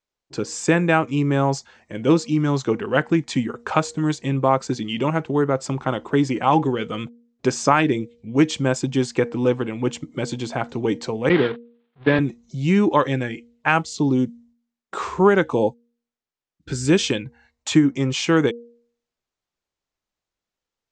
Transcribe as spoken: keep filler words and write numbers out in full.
to send out emails, and those emails go directly to your customers' inboxes, and you don't have to worry about some kind of crazy algorithm deciding which messages get delivered and which messages have to wait till later, then you are in an absolute critical position to ensure that